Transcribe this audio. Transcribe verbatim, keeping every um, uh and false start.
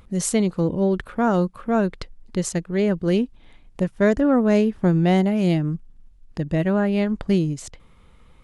The cynical old crow croaked disagreeably. The further away from men I am, the better I am pleased.